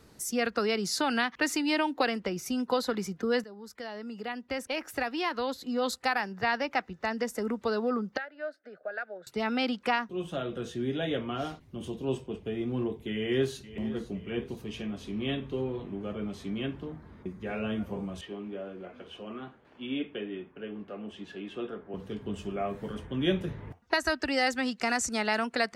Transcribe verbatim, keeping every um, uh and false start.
Desierto de Arizona recibieron cuarenta y cinco solicitudes de búsqueda de migrantes extraviados y Oscar Andrade, capitán de este grupo de voluntarios, dijo a La Voz de América. Nosotros al recibir la llamada, nosotros pues pedimos lo que es nombre completo, fecha de nacimiento, lugar de nacimiento, ya la información ya de la persona y preguntamos si se hizo el reporte del consulado correspondiente. Las autoridades mexicanas señalaron que la